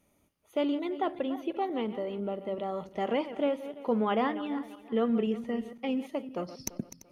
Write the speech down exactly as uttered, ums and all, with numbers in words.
Se alimenta principalmente de invertebrados terrestres como arañas, lombrices e insectos.